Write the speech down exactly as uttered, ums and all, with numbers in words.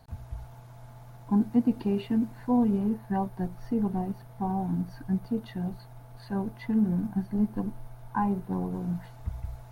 On education, Fourier felt that civilized parents and teachers saw children as little idlers.